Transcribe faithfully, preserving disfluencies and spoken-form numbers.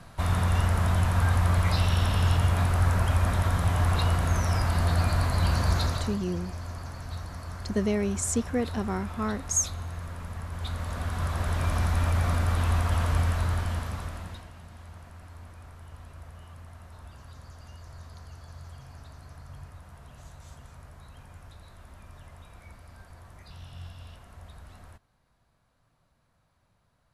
To you, to the very secret of our hearts,